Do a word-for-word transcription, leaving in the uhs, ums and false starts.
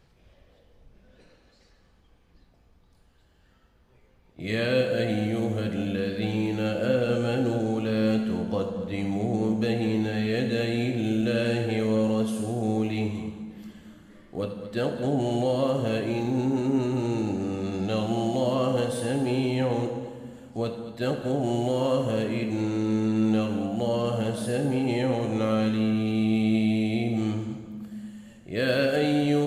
يا أيها الذين آمنوا لا تقدموا بين يدي الله ورسوله واتقوا الله إن الله سميع واتقوا الله إن الله سميع عليم. يا أيها